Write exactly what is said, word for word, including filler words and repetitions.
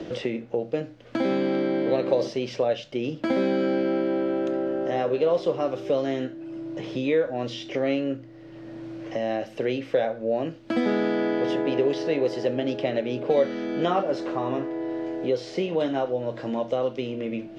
to open. We're going to call C slash D. Uh, we could also have a fill in here on string uh, three fret one, which would be those three, which is a mini kind of E chord, not as common. You'll see when that one will come up. That'll be maybe